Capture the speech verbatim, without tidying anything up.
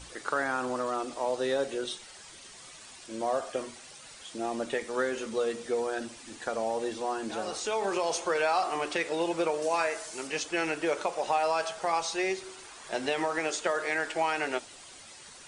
The crayon went around all the edges and marked them. So now I'm going to take a razor blade, go in, and cut all these lines now out. Now the silver's all spread out. I'm going to take a little bit of white, and I'm just going to do a couple highlights across these, and then we're going to start intertwining them.